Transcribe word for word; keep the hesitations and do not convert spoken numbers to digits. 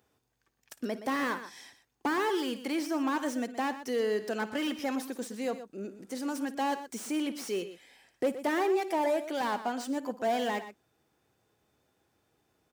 Μετά, πάλι τρεις εβδομάδες μετά τον Απρίλιο, πια είμαστε το είκοσι δύο, τρεις εβδομάδες μετά τη σύλληψη, πετάει μια καρέκλα πάνω σε μια κοπέλα